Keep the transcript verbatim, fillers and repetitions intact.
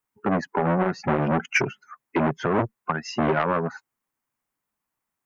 преисполнилась нежных чувств, и лицо просияло восторгом.